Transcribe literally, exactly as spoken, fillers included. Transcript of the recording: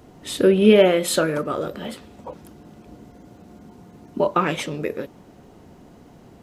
So yeah, sorry about that, guys. Well, I shouldn't be rude.